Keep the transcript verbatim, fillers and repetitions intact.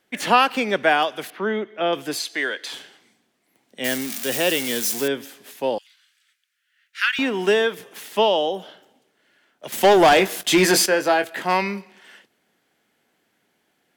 We're talking about the fruit of the Spirit, and the heading is Live Full. How do you live full, a full life? Jesus says, I've come